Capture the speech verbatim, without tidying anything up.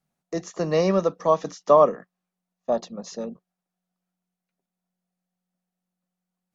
It's the name of the Prophet's daughter, Fatima said.